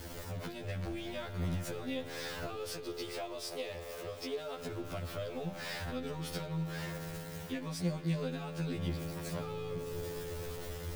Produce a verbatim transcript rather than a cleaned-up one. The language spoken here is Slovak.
úplně nebojí nějak viditelně. Se to týká vlastně Lotýna na trhu parfému. Na druhou stranu, jak vlastně hodně hledáte lidi.